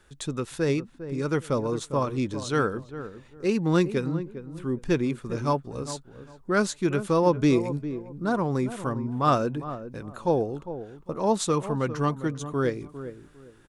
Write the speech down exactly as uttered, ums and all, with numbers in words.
to the fate the other fellows thought he deserved, Abe Lincoln, through pity for the helpless, rescued a fellow being not only from mud and cold, but also from a drunkard's grave.